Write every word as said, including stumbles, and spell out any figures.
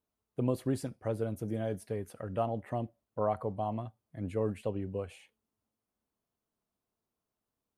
The most recent presidents of the United States are Donald Trump, Barack Obama, and George W. Bush.